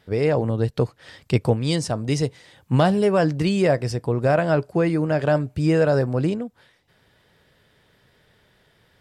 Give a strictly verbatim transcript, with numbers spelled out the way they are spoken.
Ve a uno de estos que comienzan, dice, más le valdría que se colgaran al cuello una gran piedra de molino